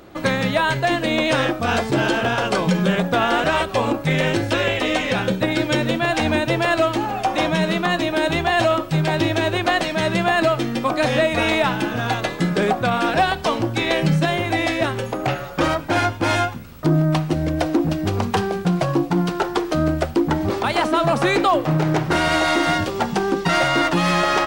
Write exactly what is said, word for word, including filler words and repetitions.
Que ya tenía pasará, ¿dónde estará? ¿Con quién se iría? Dime, dime, dime, dímelo. Dime, dime, dime, dímelo. Dime, dime, dime, dime, dímelo. ¿Con quién se iría? ¿Dónde estará? ¿Con quién se iría? ¡Vaya sabrosito!